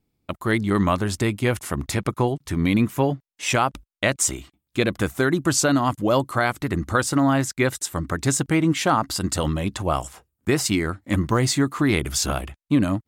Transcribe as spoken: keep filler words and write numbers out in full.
Upgrade your Mother's Day gift from typical to meaningful? Shop Etsy. Get up to thirty percent off well-crafted and personalized gifts from participating shops until May twelfth. This year, embrace your creative side. You know,